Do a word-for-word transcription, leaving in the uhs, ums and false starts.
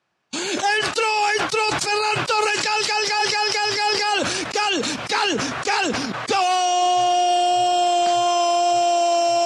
Entró, entró Ferran Torres, cal, cal, cal, cal, cal, cal, cal, cal, cal, cal, cal, ¡gol!